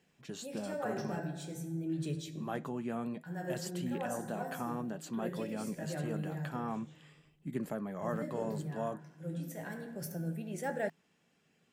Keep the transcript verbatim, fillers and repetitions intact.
Just uh, go to michael young s t l dot com. That's michael young s t l dot com. You can find my articles, blog.